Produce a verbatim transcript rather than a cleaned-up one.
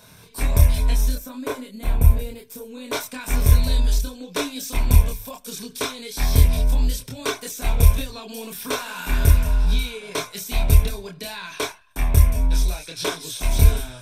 And since I'm in it now, I'm in it to win it. Skies is the limits, no more being some motherfuckers lieutenant shit. From this point, that's how I feel, I wanna fly. Yeah, it's either do or die. It's like a jungle sometimes.